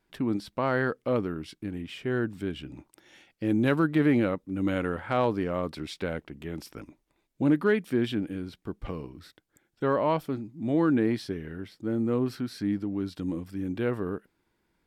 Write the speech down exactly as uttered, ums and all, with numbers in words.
to inspire others in a shared vision, and never giving up no matter how the odds are stacked against them. When a great vision is proposed, there are often more naysayers than those who see the wisdom of the endeavor